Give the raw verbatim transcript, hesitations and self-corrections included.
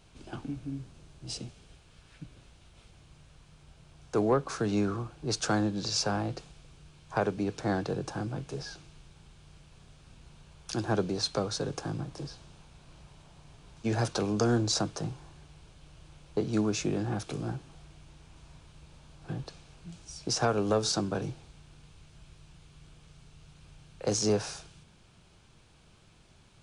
Yeah. Mm-hmm. You see. The work for you is trying to decide how to be a parent at a time like this. And how to be a spouse at a time like this. You have to learn something that you wish you didn't have to learn. Right? Yes. It's how to love somebody as if